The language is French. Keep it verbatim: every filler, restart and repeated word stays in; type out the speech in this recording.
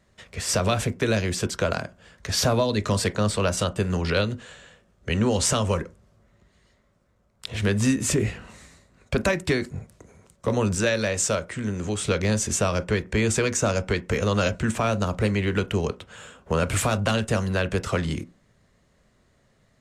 que ça va affecter la réussite scolaire, que ça va avoir des conséquences sur la santé de nos jeunes, mais nous, on s'en va là. Et je me dis, c'est peut-être que, comme on le disait à la S A Q, le nouveau slogan, c'est « ça aurait pu être pire ». C'est vrai que ça aurait pu être pire. On aurait pu le faire dans plein milieu de l'autoroute. On aurait pu le faire dans le terminal pétrolier.